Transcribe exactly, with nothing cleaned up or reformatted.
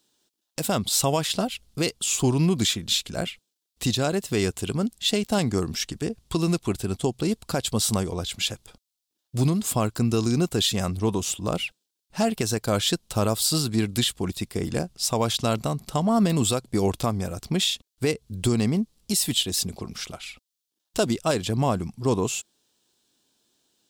Efendim savaşlar ve sorunlu dış ilişkiler, ticaret ve yatırımın şeytan görmüş gibi pılını pırtını toplayıp kaçmasına yol açmış hep. Bunun farkındalığını taşıyan Rodoslular, herkese karşı tarafsız bir dış politikayla savaşlardan tamamen uzak bir ortam yaratmış ve dönemin İsviçre'sini kurmuşlar. Tabii ayrıca malum Rodos,